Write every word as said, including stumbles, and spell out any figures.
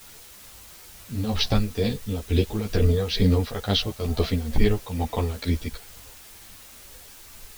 No obstante, la película terminó siendo un fracaso tanto financiero como con la crítica.